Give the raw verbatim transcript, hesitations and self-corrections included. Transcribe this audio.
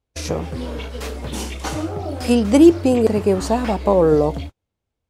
Il dripping che usava Pollo